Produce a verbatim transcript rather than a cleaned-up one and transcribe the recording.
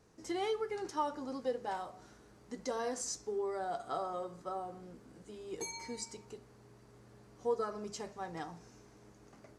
Today we're going to talk a little bit about the diaspora of um, the acoustic... Hold on, let me check my mail.